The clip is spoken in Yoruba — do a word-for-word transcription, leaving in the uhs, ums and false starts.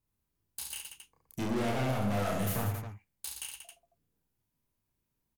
ìwé alálàmbarà mẹ́fà.